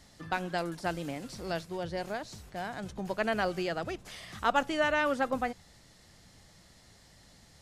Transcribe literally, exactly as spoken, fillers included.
Banc dels Aliments, les dues R's que ens convoquen en el dia d'avui. A partir d'ara us acompanyem